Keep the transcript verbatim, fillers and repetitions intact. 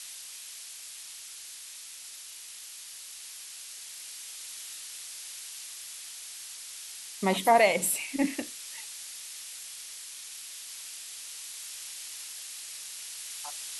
Mas parece.